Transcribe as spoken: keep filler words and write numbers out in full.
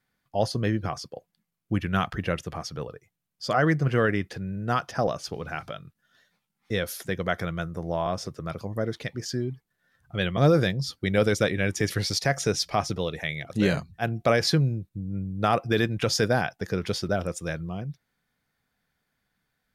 also may be possible. We do not prejudge the possibility. So I read the majority to not tell us what would happen if they go back and amend the law so that the medical providers can't be sued. I mean, among other things, we know there's that United States versus Texas possibility hanging out there. Yeah. And but I assume not. They didn't just say that. They could have just said that. If that's what they had in mind.